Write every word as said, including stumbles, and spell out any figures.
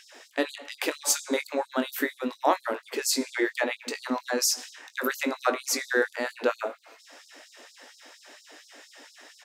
And it can also make more money for you in the long run because you know you're getting to analyze everything a lot easier and uh,